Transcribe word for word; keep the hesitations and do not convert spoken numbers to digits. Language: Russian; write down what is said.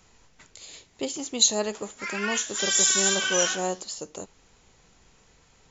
песни смешариков потому что только смелых уважает высота